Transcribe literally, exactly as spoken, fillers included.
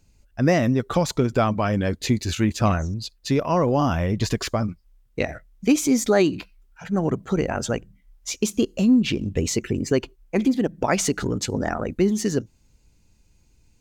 And then your cost goes down by, you know, two to three times. So your R O I just expands. Yeah. This is like, I don't know what to put it as. Like, it's, it's the engine, basically. It's like everything's been a bicycle until now. Like businesses are